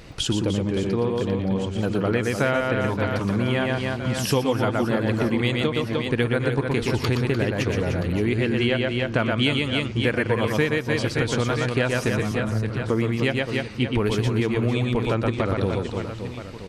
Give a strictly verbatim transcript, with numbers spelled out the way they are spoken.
absolutamente de todo. Tenemos naturaleza, tenemos gastronomía, somos la cuna del descubrimiento, pero es grande porque su gente la ha hecho clara. Y hoy es el día también de reconocer a esas personas que hacen la provincia, y por eso es un día muy importante para todos.